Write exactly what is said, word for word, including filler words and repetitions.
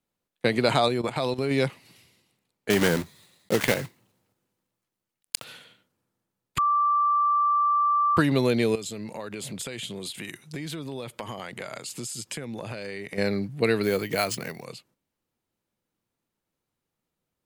Can I get a hallelujah? Amen. Okay. Premillennialism or dispensationalist view. These are the Left Behind guys. This is Tim LaHaye and whatever the other guy's name was.